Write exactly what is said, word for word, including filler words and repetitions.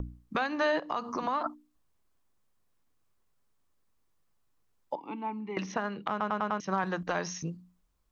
Ben de aklıma o önemli değil. Sen, sen halledersin.